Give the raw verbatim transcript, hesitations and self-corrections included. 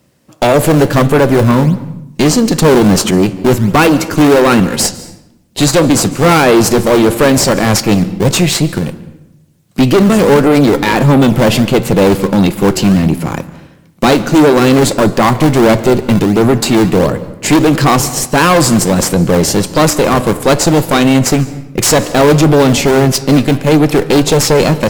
all from the comfort of your home, isn't a total mystery with Byte clear aligners. Just don't be surprised if all your friends start asking, what's your secret? Begin by ordering your at-home impression kit today for only fourteen ninety-five. Byte clear aligners are doctor-directed and delivered to your door. Treatment costs thousands less than braces, plus they offer flexible financing, accept eligible insurance, and you can pay with your H S A F S A.